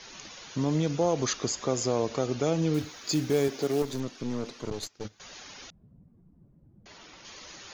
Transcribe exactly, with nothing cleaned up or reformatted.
Но мне бабушка сказала, когда-нибудь тебя эта родина пнет просто.